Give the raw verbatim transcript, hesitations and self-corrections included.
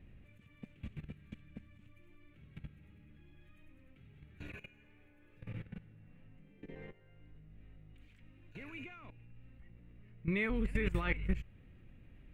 Here we go. Nils is like